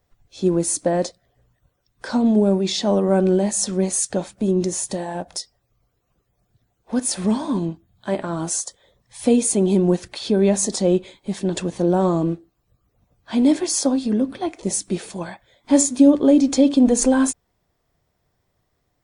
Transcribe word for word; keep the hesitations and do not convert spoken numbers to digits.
he whispered. "Come where we shall run less risk of being disturbed." "What's wrong?" I asked, facing him with curiosity, if not with alarm. "I never saw you look like this before. Has the old lady taken this last